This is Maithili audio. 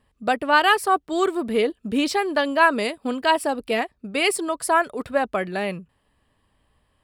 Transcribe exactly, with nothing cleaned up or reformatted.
बँटवारासँ पूर्व भेल भीषण दङ्गामे हुनकासभकेँ बेस नोकसान उठबय पड़लनि।